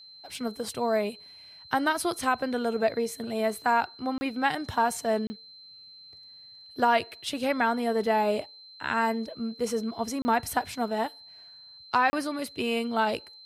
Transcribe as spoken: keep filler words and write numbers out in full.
perception of the story. And that's what's happened a little bit recently, is that when we've met in person, like, she came around the other day, and this is obviously my perception of it, I was almost being, like,